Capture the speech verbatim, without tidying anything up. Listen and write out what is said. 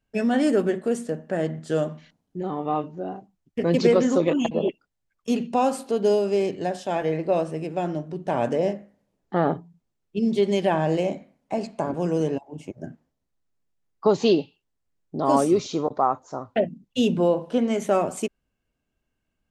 Mio marito per questo è peggio, No, vabbè, non perché ci per posso credere. lui il posto dove lasciare le cose che vanno buttate Ah, in generale è il tavolo della cucina. così? No, io Così, uscivo pazza. eh, tipo, che ne so, si